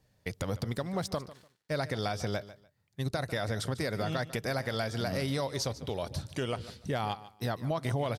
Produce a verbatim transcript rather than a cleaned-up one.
riittävyyttä, mikä mun mielestä on eläkeläiselle niin kuin tärkeä asia, koska me tiedetään kaikki, että eläkeläisillä ei ole isot tulot. Kyllä. Ja, ja muakin huolestuttaa